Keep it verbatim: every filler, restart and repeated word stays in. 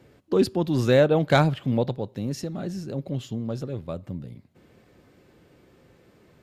dois ponto zero é um carro com alta potência, mas é um consumo mais elevado também.